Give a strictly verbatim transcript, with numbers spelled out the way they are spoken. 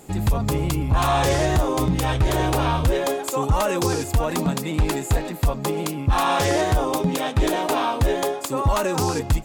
for me. Aye, oh, me I get away. So all the way is falling my need is searching for me. Aye, oh, me I get away. So all the way